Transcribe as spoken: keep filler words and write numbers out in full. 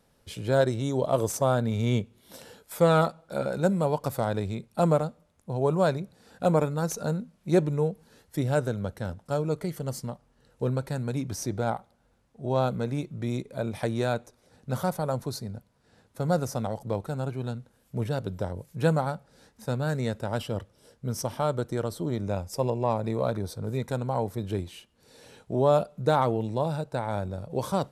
أشجاره وأغصانه. فلما وقف عليه أمر، وهو الوالي، أمر الناس أن يبنوا في هذا المكان. قالوا له كيف نصنع والمكان مليء بالسباع ومليء بالحيات، نخاف على أنفسنا. فماذا صنع عقبة؟ وكان رجلا مجاب الدعوة، جمع ثمانية عشر من صحابة رسول الله صلى الله عليه وآله وسلم الذين كانوا معه في الجيش، ودعوا الله تعالى وخاط